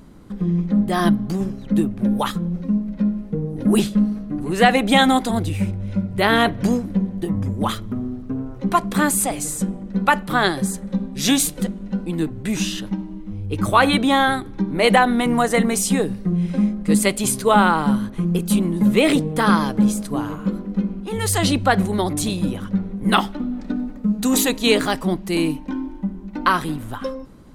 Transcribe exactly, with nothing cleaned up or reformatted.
d'un bout de bois. Oui, vous avez bien entendu, d'un bout de bois. Pas de princesse, pas de prince, juste une bûche. Et croyez bien, mesdames, mesdemoiselles, messieurs, que cette histoire est une véritable histoire. Il ne s'agit pas de vous mentir, non. Tout ce qui est raconté arriva.